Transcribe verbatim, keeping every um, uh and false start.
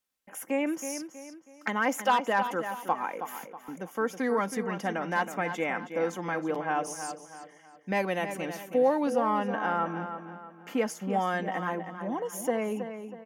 X games, and I stopped after five. The first three were on Super Nintendo, and that's my jam. Those were my wheelhouse Mega Man X games. Four was on um, P S one, and I want to say